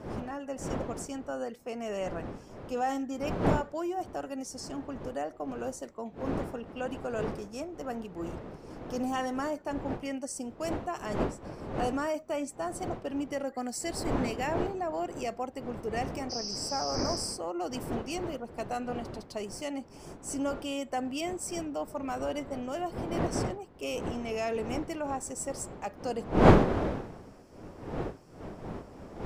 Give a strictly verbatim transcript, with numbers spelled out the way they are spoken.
Regional del siete por ciento del F N D R, que va en directo apoyo a esta organización cultural como lo es el conjunto folclórico Lolquellén de Panguipulli, quienes además están cumpliendo cincuenta años. Además, esta instancia nos permite reconocer su innegable labor y aporte cultural que han realizado, no solo difundiendo y rescatando nuestras tradiciones, sino que también siendo formadores de nuevas generaciones que innegablemente los hace ser actores culturales.